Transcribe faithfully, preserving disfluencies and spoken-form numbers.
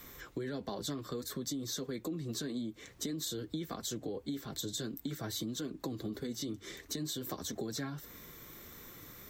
围绕保障和促进社会公平正义，坚持依法治国、依法执政、依法行政共同推进，坚持法治国家。